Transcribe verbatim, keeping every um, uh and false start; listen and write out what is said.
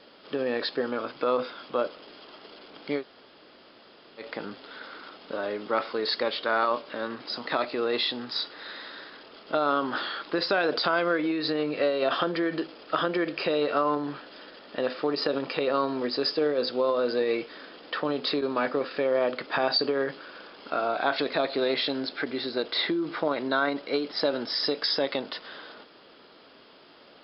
doing an experiment with both, but here's and that I roughly sketched out and some calculations. Um, this side of the timer using a one hundred K ohm and a forty-seven K ohm resistor, as well as a twenty-two microfarad capacitor. Uh, after the calculations, produces a two point nine eight seven six second